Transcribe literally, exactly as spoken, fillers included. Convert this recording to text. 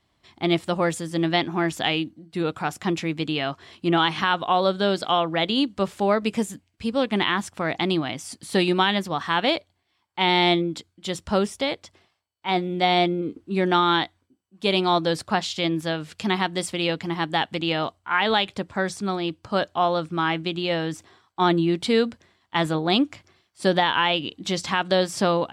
And if the horse is an event horse, I do a cross-country video. You know, I have all of those already before because people are going to ask for it anyways. So you might as well have it and just post it. And then you're not getting all those questions of, can I have this video? Can I have that video? I like to personally put all of my videos on YouTube as a link so that I just have those. So